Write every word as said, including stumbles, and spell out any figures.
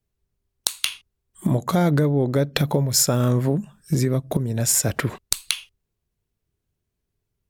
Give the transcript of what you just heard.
Mukaaga bw'ogattako musanvu ziba kkumi na ssatu.